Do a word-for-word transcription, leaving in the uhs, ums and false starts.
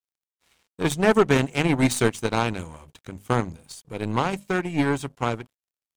There's never been any research that I know of to confirm this, but in my thirty years of private